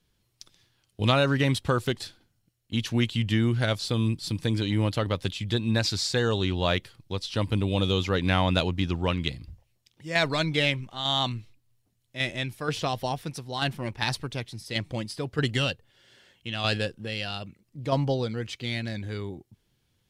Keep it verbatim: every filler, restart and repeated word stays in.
Well, not every game's perfect. Each week you do have some some things that you want to talk about that you didn't necessarily like. Let's jump into one of those right now, and that would be the run game. Yeah, run game. Um, and, and first off, offensive line from a pass protection standpoint, still pretty good. You know, they, they uh, Gumbel and Rich Gannon, who